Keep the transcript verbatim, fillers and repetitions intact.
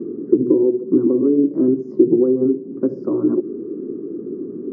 to Bob Mallory and civilian personnel.